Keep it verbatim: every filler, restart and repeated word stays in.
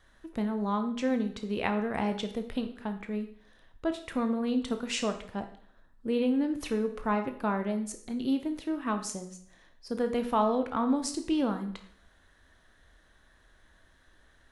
It's been a long journey to the outer edge of the Pink Country, but Tourmaline took a shortcut, leading them through private gardens and even through houses, so that they followed almost a beeline